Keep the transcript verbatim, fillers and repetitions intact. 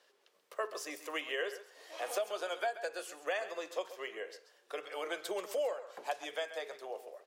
purposely three years, and some was an event that just randomly took three years. Could have, it would have been two and four had the event taken two or four.